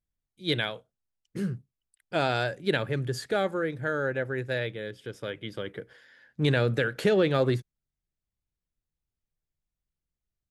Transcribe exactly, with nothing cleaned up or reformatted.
you know, uh, you know, him discovering her and everything. And it's just like he's like, you know, they're killing all these